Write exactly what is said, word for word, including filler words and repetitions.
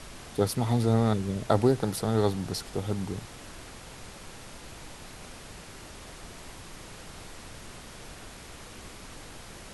كنت بسمع حمزة أنا يعني أبويا كان بيسمعني غصب بس كنت بحبه يعني.